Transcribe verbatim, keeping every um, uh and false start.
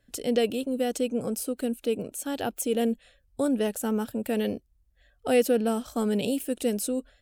in der gegenwärtigen und zukünftigen Zeit abzielen, unwirksam machen können. Ayatollah Khamenei fügte hinzu,